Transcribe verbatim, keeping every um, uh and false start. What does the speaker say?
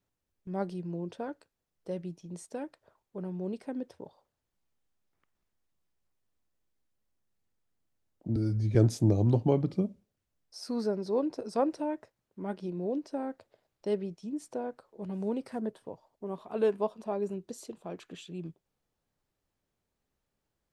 Maggie Montag, Debbie Dienstag oder Monika Mittwoch? Äh, Die ganzen Namen nochmal bitte. Susan Sonnt- Sonntag, Maggie Montag, Debbie Dienstag oder Monika Mittwoch. Und auch alle Wochentage sind ein bisschen falsch geschrieben.